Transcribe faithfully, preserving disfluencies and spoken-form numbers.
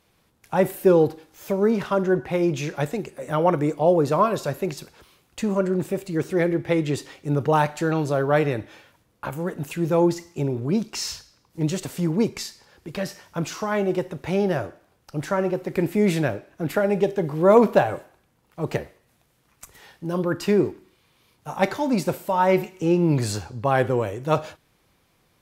I've filled three hundred pages. I think, I want to be always honest, I think it's two hundred fifty or three hundred pages in the black journals I write in. I've written through those in weeks, in just a few weeks, because I'm trying to get the pain out. I'm trying to get the confusion out. I'm trying to get the growth out. Okay. Number two, I call these the five ings, by the way. The,